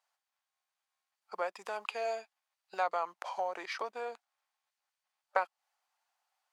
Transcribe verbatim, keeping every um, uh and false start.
و بعد دیدم که لبم پاره شده و